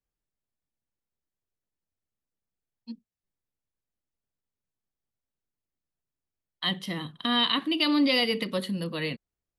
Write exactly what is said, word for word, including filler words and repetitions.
আচ্ছা, আহ, আপনি কেমন জায়গায় যেতে পছন্দ করেন?